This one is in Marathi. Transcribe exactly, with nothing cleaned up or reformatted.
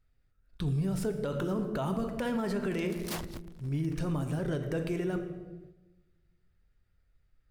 तुम्ही असं टक लावून का बघताय माझ्याकडे? मी इथं माझा रद्द केलेला